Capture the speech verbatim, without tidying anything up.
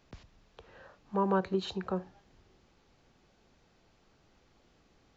мама отличника